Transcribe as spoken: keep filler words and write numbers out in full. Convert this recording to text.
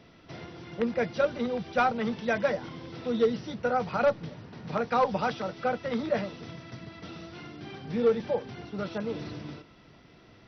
इनका जल्द ही उपचार नहीं किया गया तो ये इसी तरह भारत में भड़काऊ भाषण करते ही रहेंगे। Bureau report, Sudarshan news.